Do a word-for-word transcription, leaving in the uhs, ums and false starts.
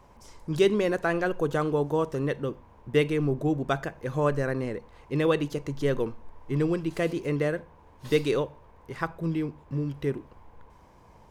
guedmi e natangal ko janggo goto neɗɗo bege mo Goubou Baka e Hoderanere ene waɗi cette jeegom ene wondi kadi e nder bege o e hakkude mum teru